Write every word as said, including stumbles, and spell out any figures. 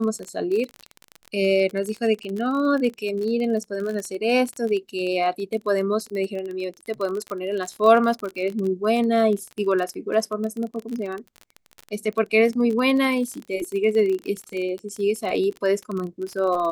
a salir, eh, nos dijo de que no, de que miren, les podemos hacer esto, de que a ti te podemos, me dijeron a mí, a ti te podemos poner en las formas porque eres muy buena, y digo, las figuras, formas, no me acuerdo cómo se llaman, este, porque eres muy buena y si te sigues, de, este, si sigues ahí puedes como incluso